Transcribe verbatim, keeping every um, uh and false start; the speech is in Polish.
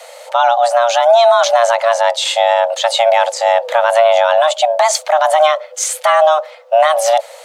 Polo uznał, że nie można zakazać przedsiębiorcy prowadzenia działalności bez wprowadzenia stanu nadzwyczajnego.